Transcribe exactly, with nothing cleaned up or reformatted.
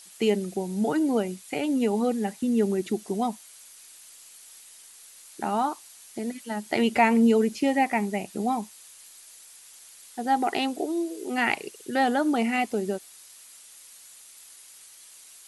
tiền của mỗi người sẽ nhiều hơn là khi nhiều người chụp, đúng không? Đó, thế nên là tại vì càng nhiều thì chia ra càng rẻ, đúng không? Thật ra bọn em cũng ngại, đây là lớp mười hai tuổi rồi